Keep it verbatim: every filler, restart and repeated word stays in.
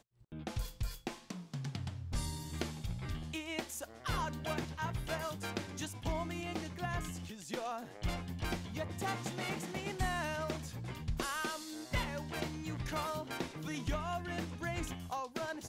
It's odd what I felt. Just pour me in your glass, cause your, your touch makes me melt. I'm there when you call for your embrace. I'll run as